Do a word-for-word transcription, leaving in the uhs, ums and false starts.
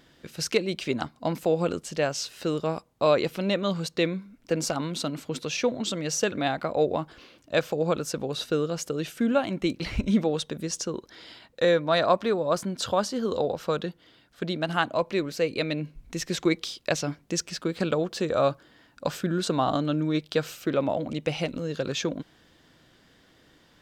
forskellige kvinder om forholdet til deres fædre, og jeg fornemmede hos dem den samme sådan frustration, som jeg selv mærker over, at forholdet til vores fædre stadig fylder en del i vores bevidsthed. Øh, og jeg oplever også en trodsighed over for det, fordi man har en oplevelse af, jamen det skal sgu ikke, altså, det skal sgu ikke have lov til at, at fylde så meget, når nu ikke jeg føler mig ordentligt behandlet i relation.